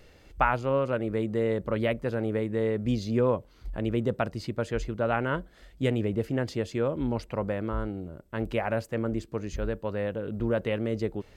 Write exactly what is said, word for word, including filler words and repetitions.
passos, a nivell de projectes, a nivell de visió, a nivell de participació ciutadana i a nivell de financiació ens trobem en, en què ara estem en disposició de poder dur a terme i executar.